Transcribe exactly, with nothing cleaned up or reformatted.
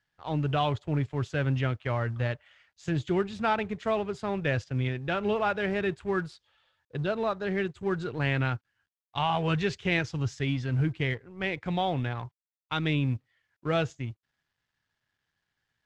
on the Dogs twenty-four seven Junkyard that since Georgia's not in control of its own destiny, and it doesn't look like they're headed towards it doesn't look like they're headed towards Atlanta. Oh, well, just cancel the season. Who cares? Man, come on now. I mean, Rusty,